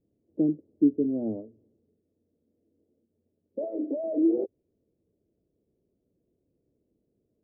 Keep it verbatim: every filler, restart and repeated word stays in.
Stump Speak and Rally.